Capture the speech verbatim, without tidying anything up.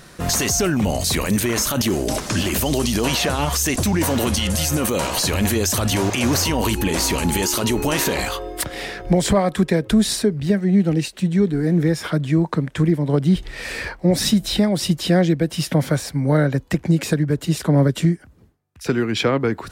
C'est seulement sur N V S Radio. Les vendredis de Richard, c'est tous les vendredis dix-neuf heures sur N V S Radio et aussi en replay sur N V S radio point F R. Bonsoir à toutes et à tous, bienvenue dans les studios de N V S Radio comme tous les vendredis. On s'y tient, on s'y tient, j'ai Baptiste en face moi, la technique. Salut Baptiste, comment vas-tu ? Salut Richard, bah écoute,